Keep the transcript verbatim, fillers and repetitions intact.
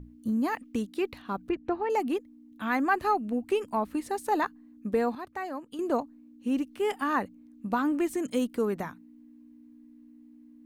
ᱤᱧᱟᱹᱜ ᱴᱤᱠᱤᱴ ᱦᱟᱹᱯᱤᱫ ᱫᱚᱦᱚᱭ ᱞᱟᱹᱜᱤᱫ ᱟᱭᱢᱟ ᱫᱷᱟᱣ ᱵᱩᱠᱤᱝ ᱚᱯᱷᱤᱥᱟᱨ ᱥᱟᱞᱟᱜ ᱵᱮᱣᱦᱟᱨ ᱛᱟᱭᱚᱢ ᱤᱧ ᱫᱚ ᱦᱤᱨᱠᱷᱟᱹ ᱟᱨ ᱵᱟᱝᱵᱮᱥᱤᱧ ᱟᱹᱭᱠᱟᱹᱣ ᱮᱫᱟ ᱾